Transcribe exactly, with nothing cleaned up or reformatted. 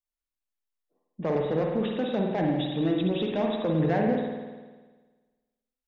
De la seva fusta se'n fan instruments musicals com gralles.